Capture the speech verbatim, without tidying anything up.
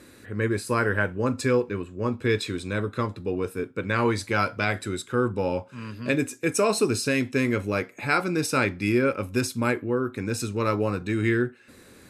Maybe his slider had one tilt. It was one pitch. He was never comfortable with it. But now he's got back to his curveball. Mm-hmm. And it's it's also the same thing of like having this idea of this might work and this is what I want to do here.